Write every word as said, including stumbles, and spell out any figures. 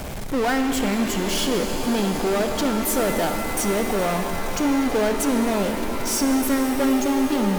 不安全只是美国政策的结果。中国境内新增冠状病